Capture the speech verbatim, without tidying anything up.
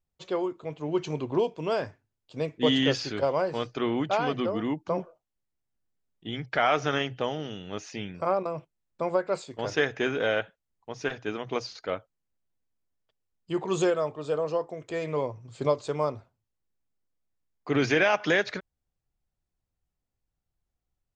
acho que é o- contra o último do grupo, não é? Que nem pode Isso, classificar mais. contra o Ah, último do então, grupo então, e em casa, né? Então, assim, ah, não. Então vai com classificar. certeza, é, com certeza vão classificar. E o Cruzeirão? O Cruzeirão joga com quem no, no final de semana? Cruzeiro é Atlético,